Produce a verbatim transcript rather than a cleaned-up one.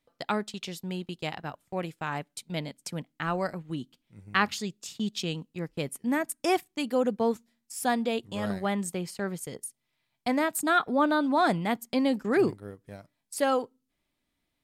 our teachers maybe get about forty-five minutes to an hour a week mm-hmm. actually teaching your kids. And that's if they go to both Sunday and right. Wednesday services. And that's not one-on-one. That's in a group. In a group, yeah. So